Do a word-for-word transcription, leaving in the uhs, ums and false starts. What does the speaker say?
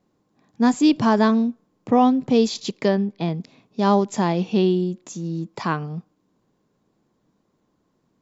Nasi Padang prawn paste chicken and Yao Cai Hei Ji Tang